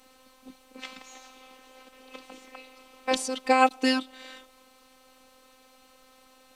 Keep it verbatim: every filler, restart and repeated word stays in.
Professor Carter.